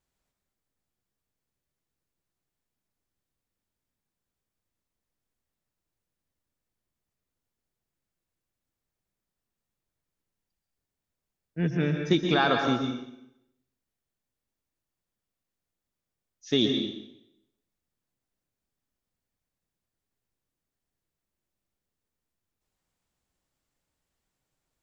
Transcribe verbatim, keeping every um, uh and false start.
Ujú, sí, claro, sí. Sí.